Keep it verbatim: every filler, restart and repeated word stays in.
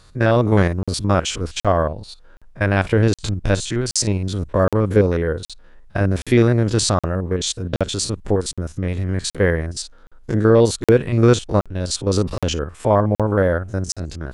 Nell Gwyn was much with Charles, and after his tempestuous scenes with Barbara Villiers, and the feeling of dishonor which the Duchess of Portsmouth made him experience, the girl's good English bluntness was a pleasure far more rare than sentiment.